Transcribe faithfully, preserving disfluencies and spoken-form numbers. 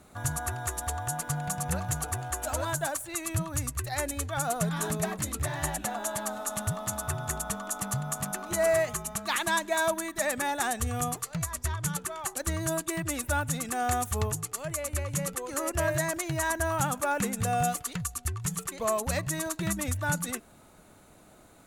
Don't want to see you with anybody. I'm getting jealous. Yeah, can I get with a Melanie? But you give me something enough for. You know that me, I know I'm falling in love. But wait till you give me something.